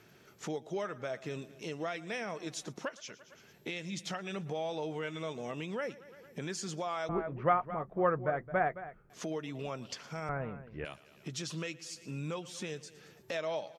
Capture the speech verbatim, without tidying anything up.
for a quarterback. And, and right now, it's the pressure. And he's turning the ball over at an alarming rate. And this is why I wouldn't drop my quarterback back forty-one times. Yeah. It just makes no sense at all.